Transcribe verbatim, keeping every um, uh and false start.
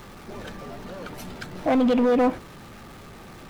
Any good Weedle?